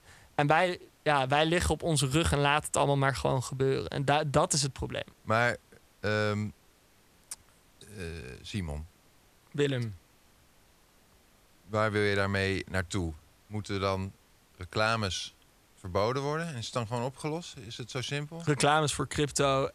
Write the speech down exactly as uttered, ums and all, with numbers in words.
En wij, ja, wij liggen op onze rug en laten het allemaal maar gewoon gebeuren. En da- dat is het probleem. Maar um, uh, Simon. Willem. Waar wil je daarmee naartoe? Moeten dan reclames verboden worden? Is het dan gewoon opgelost? Is het zo simpel? Reclames voor crypto